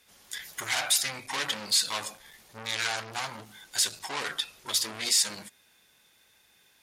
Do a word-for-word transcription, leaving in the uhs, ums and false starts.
Perhaps the importance of Niranam as a port was the reason.